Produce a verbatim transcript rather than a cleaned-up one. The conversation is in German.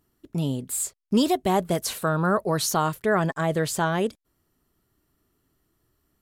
Needs. Need a bed that's firmer or softer on either side?